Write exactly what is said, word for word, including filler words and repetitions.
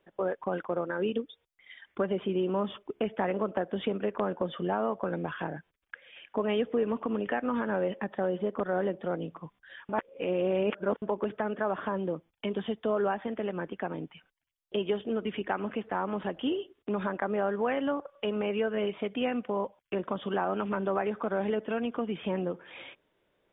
con el coronavirus, pues decidimos estar en contacto siempre con el consulado o con la embajada. Con ellos pudimos comunicarnos a, vez, a través de correo electrónico. Eh, un poco están trabajando, entonces todo lo hacen telemáticamente. Ellos notificamos que estábamos aquí, nos han cambiado el vuelo. En medio de ese tiempo, el consulado nos mandó varios correos electrónicos diciendo